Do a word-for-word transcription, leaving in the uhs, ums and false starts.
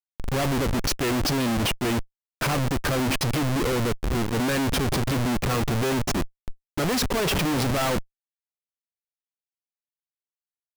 who haven't got the experience in the industry have the courage to give the, or the, the mentor to give the accountability. Now this question is about